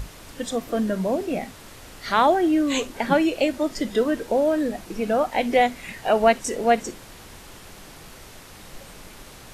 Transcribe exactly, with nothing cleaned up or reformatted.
for pneumonia. How are you? How are you able to do it all? You know, and uh, uh, what what